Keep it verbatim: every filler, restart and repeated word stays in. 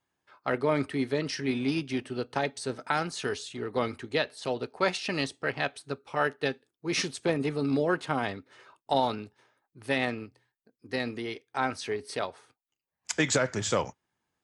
are going to eventually lead you to the types of answers you're going to get. So the question is perhaps the part that we should spend even more time on than, than the answer itself. Exactly so.